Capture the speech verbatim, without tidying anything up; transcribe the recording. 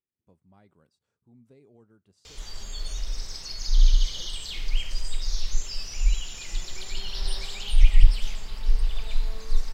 of migrants whom they ordered to sit.